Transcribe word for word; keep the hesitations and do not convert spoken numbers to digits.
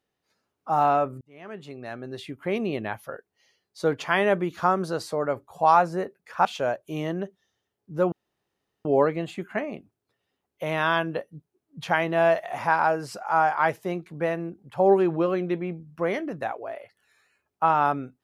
of damaging them in this Ukrainian effort. So China becomes a sort of quasi-Russia in the war against Ukraine. And China has, uh, I think, been totally willing to be branded that way. Um,